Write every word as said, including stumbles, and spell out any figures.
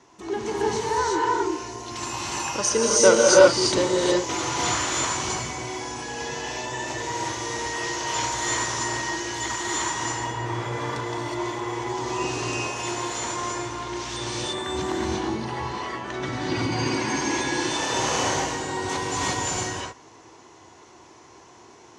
Was sind nicht so gute Höhe.